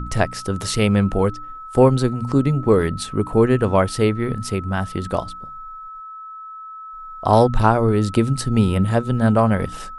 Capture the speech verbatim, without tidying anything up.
text of the same import forms the concluding words recorded of our Savior in Saint Matthew's Gospel. All power is given to me in heaven and on earth.